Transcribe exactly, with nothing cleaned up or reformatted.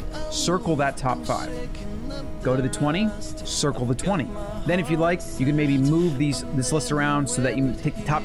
circle that top five. Go to the twenty, circle the twenty. Then if you like, you can maybe move these this list around so that you take the top